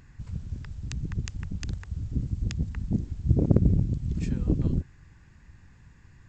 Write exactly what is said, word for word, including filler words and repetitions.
Sure.